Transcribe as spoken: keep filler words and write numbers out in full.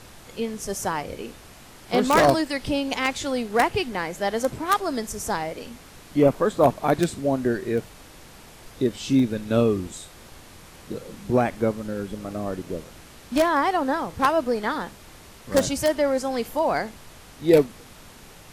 in society. And Martin off, Luther King actually recognized that as a problem in society. Yeah, first off, I just wonder if if she even knows the black governor is a minority governor. Yeah, I don't know. Probably not. Because right. she said there was only four. Yeah,